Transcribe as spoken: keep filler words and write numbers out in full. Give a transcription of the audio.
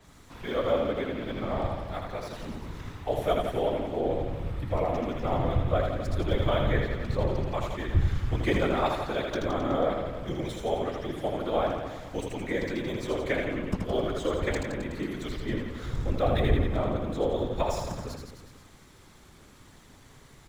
Wir beginnen mit einer, einer klassischen Aufwärmform, wo die Ballonmitnahme leicht ins Dribbling reingeht, ins saubere Passspiel und gehen danach direkt in eine Übungsform oder Spielform mit rein, wo es darum geht, Linien zu erkennen, Räume zu erkennen, in die Tiefe zu spielen und dann eben ja, mit einem sauberen Pass das